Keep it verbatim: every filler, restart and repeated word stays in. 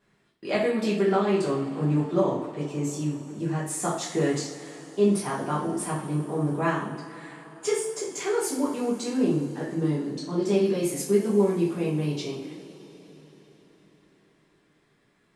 Everybody relied on, on your blog because you, you had such good intel about what's happening on the ground. Just to tell us what you're doing at the moment on a daily basis with the war in Ukraine raging.